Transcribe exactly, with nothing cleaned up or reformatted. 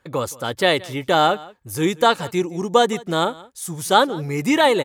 घोस्ताच्या ऍथलीटाक जैताखातीर उर्बा दितना सुसान उमेदीर आयलें.